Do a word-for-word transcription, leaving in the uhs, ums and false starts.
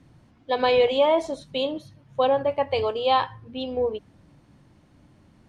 La mayoría de sus films fueron de categoría B-movie.